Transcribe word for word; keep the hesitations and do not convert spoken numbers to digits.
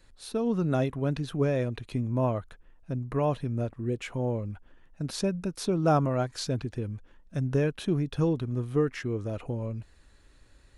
So the knight went his way unto King Mark, and brought him that rich horn, and said that Sir Lamorak sent it him, and thereto he told him the virtue of that horn.